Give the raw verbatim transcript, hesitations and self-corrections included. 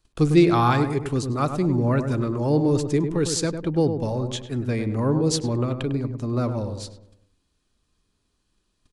To the eye, it was nothing more than an almost imperceptible bulge in the enormous monotony of the levels.